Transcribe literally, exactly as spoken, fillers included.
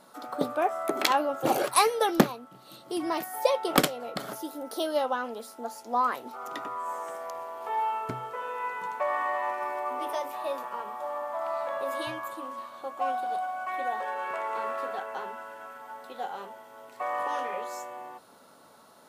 the creeper. Now we're going for the Enderman. He's my second favorite because he can carry around this slime. Because his um his hands can hook onto the to the um to the um to the um corners.